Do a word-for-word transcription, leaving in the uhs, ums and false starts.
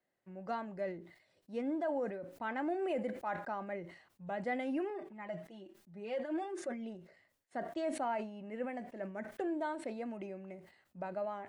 முகாம்கள், எந்த ஒரு பணமும் எதிர்பார்க்காமல் பஜனையும் நடத்தி வேதமும் சொல்லி சத்யசாயி நிறுவனத்தில் மட்டும்தான் செய்ய முடியும்னு பகவான்